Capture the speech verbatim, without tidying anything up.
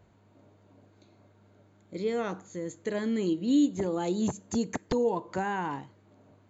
реакция страны видела из тик тока